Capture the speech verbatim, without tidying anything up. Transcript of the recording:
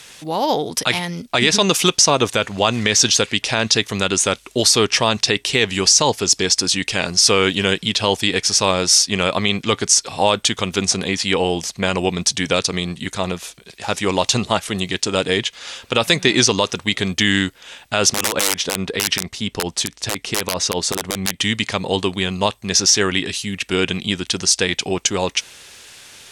world. I, and I guess on the flip side of that, one message that we can take from that is that also try and take care of yourself as best as you can. So, you know, eat healthy, exercise, you know, I mean, look, it's hard to convince an eighty-year-old man or woman to do that. I mean, you kind of have your lot in life when you get to that age. But I think there is a lot that we can do as middle-aged and aging people to take care of ourselves so that when we do become older, we are not necessarily a huge burden either to the state or to our